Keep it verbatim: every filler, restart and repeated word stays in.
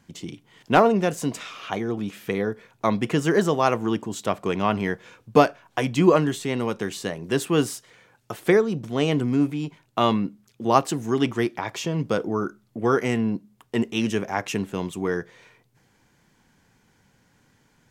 And I don't think that's entirely fair, um, because there is a lot of really cool stuff going on here, but I do understand what they're saying. This was a fairly bland movie, um, lots of really great action, but we're we're in an age of action films where